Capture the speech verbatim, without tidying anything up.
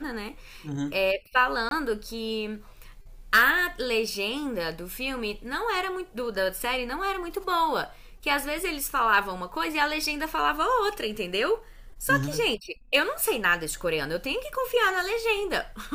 né? Uhum. É, falando que a legenda do filme não era muito... Do, da série não era muito boa. Que às vezes eles falavam uma coisa e a legenda falava outra, entendeu? Só uhum. que, gente, eu não sei nada de coreano. Eu tenho que confiar na legenda.